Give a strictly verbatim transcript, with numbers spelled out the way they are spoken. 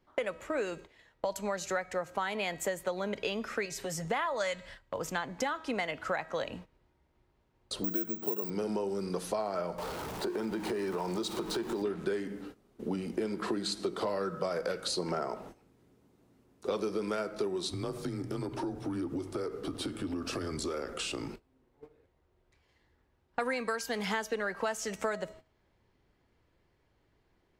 been approved. Baltimore's director of finance says the limit increase was valid, but was not documented correctly. We didn't put a memo in the file to indicate on this particular date we increased the card by X amount. Other than that, there was nothing inappropriate with that particular transaction. A reimbursement has been requested for the